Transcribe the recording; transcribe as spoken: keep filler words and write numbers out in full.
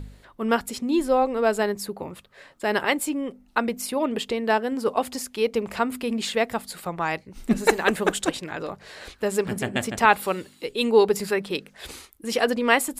und macht sich nie Sorgen über seine Zukunft. Seine einzigen Ambitionen bestehen darin, so oft es geht, den Kampf gegen die Schwerkraft zu vermeiden. Das ist in Anführungsstrichen also. Das ist im Prinzip ein Zitat von Ingo bzw. Kek. Sich also die meiste